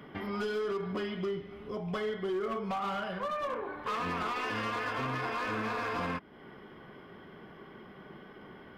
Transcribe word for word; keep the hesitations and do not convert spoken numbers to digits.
Little baby, a baby of mine.